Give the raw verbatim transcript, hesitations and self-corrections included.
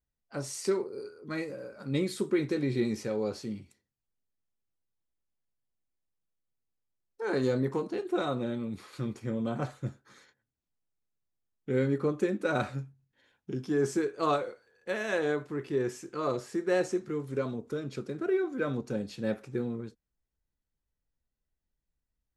A seu, mas, eh, nem super inteligência ou assim. Ah, ia me contentar, né? Não, não tenho nada. Eu ia me contentar. Porque se, ó, é, porque se, ó, se desse pra eu virar mutante, eu tentaria virar mutante, né? Porque tem um.